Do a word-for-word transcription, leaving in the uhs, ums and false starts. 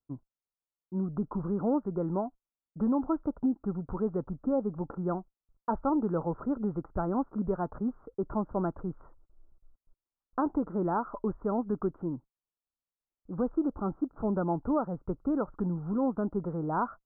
Nous découvrirons également de nombreuses techniques que vous pourrez appliquer avec vos clients afin de leur offrir des expériences libératrices et transformatrices. Intégrer l'art aux séances de coaching. Voici les principes fondamentaux à respecter lorsque nous voulons intégrer l'art